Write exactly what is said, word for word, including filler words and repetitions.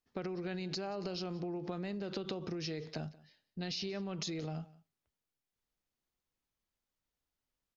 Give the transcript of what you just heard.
per organitzar el desenvolupament de tot el projecte. Naixia Mozilla.